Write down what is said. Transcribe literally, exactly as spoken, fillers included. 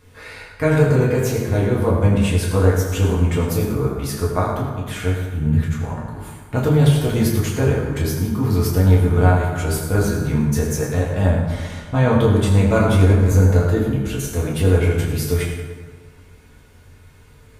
Każda delegacja krajowa będzie się składać z przewodniczącego episkopatu i trzech innych członków. Natomiast czterdziestu czterech uczestników zostanie wybranych przez prezydium C C E E. Mają to być najbardziej reprezentatywni przedstawiciele rzeczywistości